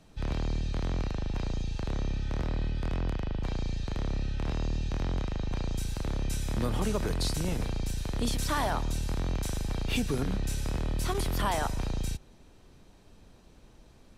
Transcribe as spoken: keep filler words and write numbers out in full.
넌 허리가 몇이니? 이십사요. 힙은? 삼십사요.